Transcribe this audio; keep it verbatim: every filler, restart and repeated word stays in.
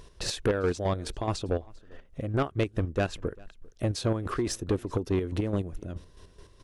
to spare as long as possible and not make them desperate, and so increase the difficulty of dealing with them.